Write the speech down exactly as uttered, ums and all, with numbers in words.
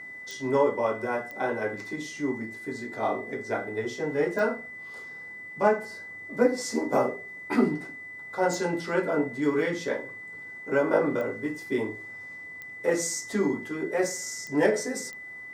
Know about that, and I will teach you with physical examination later. But very simple. Concentrate on duration. Remember, between S two to S nexus,